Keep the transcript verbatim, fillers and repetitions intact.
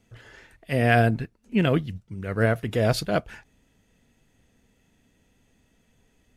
And, you know, you never have to gas it up.